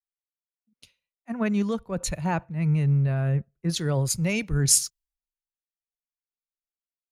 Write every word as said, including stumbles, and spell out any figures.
And when you look what's happening in uh, Israel's neighbors